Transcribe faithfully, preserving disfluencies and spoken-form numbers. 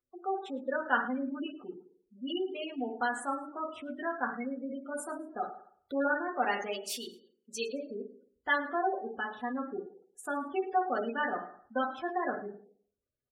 ଏକ କ୍ଷୁଦ୍ର କାହାଣୀଗୁଡ଼ିକୁ ଗି ଡେ ମୋପାସଙ୍କ କ୍ଷୁଦ୍ର କାହାଣୀଗୁଡ଼ିକ ସହିତ ତୁଳନା କରାଯାଇଛି, ଯେହେତୁ ତାଙ୍କର ଉପାଖ୍ୟାନକୁ ସଂକ୍ଷିପ୍ତ କରିବାର ଦକ୍ଷତା ରହିଛି।